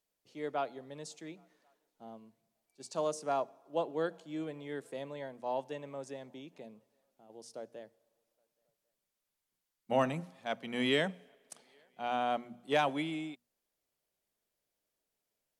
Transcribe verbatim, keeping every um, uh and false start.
hear about your ministry. Um, just tell us about what work you and your family are involved in in Mozambique, and uh, we'll start there. Morning. Happy New Year. Um, yeah, we